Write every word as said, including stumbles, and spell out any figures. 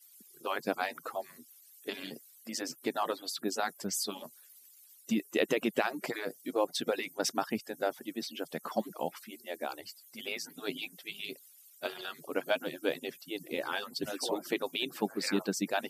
Leute reinkommen, äh, dieses, genau das, was du gesagt hast, so die, der, der Gedanke, überhaupt zu überlegen, was mache ich denn da für die Wissenschaft, der kommt auch vielen ja gar nicht. Die lesen nur irgendwie ähm, oder hören nur über N F T und A I und sind halt so phänomenfokussiert, ja. dass sie gar nicht